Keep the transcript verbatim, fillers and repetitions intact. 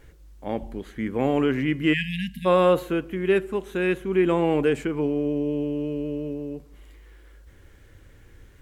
En poursuivant le gibier de les traces, tu les forçais sous l'élan des chevaux.